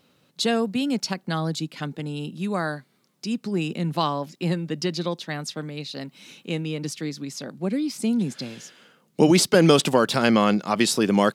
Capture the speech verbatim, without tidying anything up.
Joe, being a technology company, you are deeply involved in the digital transformation in the industries we serve. What are you seeing these days? Well, we spend most of our time on, obviously, the market